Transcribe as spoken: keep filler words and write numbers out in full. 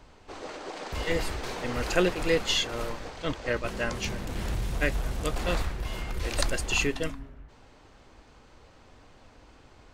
Yes, immortality glitch, so don't care about damage or anything. I can't block that. It's best to shoot him.